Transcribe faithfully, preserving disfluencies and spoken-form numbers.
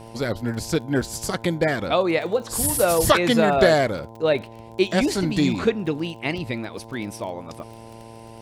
those apps, and they're just sitting there sucking data. Oh yeah, what's cool though sucking is uh, your data. Like it S used to be, D. you couldn't delete anything that was pre-installed on the phone.